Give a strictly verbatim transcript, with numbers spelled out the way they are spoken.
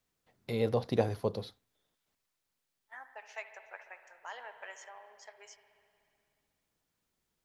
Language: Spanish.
Eh, dos tiras de fotos. Ah, perfecto, perfecto. Vale, me parece un servicio.